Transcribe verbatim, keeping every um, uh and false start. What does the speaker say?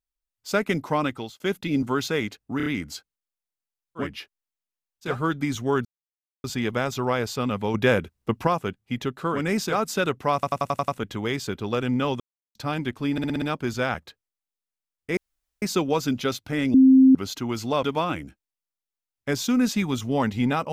Second Chronicles fifteen verse eight reads, When Asa heard these words of Azariah son of Oded, the prophet, he took courage. When Asa God sent a prophet to Asa to let him know that it was time to clean up his act. Asa wasn't just paying service to his love divine. As soon as he was warned, he not